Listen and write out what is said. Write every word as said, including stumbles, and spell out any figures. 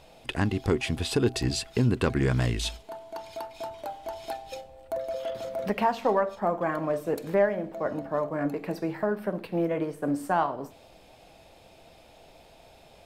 anti-poaching facilities in the W M As. The Cash for Work program was a very important program because we heard from communities themselves